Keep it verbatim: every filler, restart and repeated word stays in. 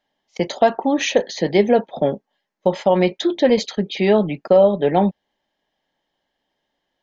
Ces trois couches se développeront pour former toutes les structures du corps de l'embryon.